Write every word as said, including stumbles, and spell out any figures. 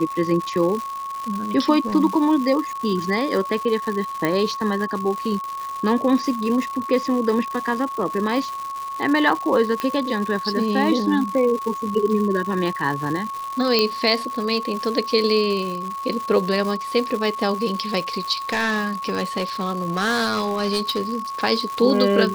me presenteou. Ai, e foi bom. Tudo como Deus quis, né? Eu até queria fazer festa, mas acabou que não conseguimos porque se mudamos para casa própria. Mas é a melhor coisa. O que, que adianta eu ia fazer Sim. festa e não ter conseguido me mudar para minha casa, né? Não, e festa também tem todo aquele, aquele problema que sempre vai ter alguém que vai criticar, que vai sair falando mal. A gente faz de tudo é, para